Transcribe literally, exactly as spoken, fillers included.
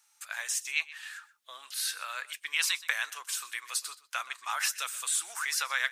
heißt die. Und äh, ich bin jetzt nicht beeindruckt von dem, was du damit machst. Der Versuch ist aber